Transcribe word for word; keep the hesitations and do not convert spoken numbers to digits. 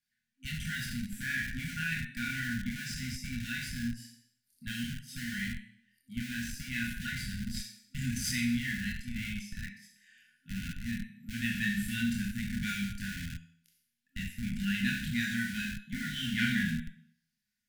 Interesting fact, you and I got our U S A C license, no, sorry, U S C F license in the same year, nineteen eighty-six. Uh, it would have been fun to think about uh, if we lined up together, but you were a little younger than me.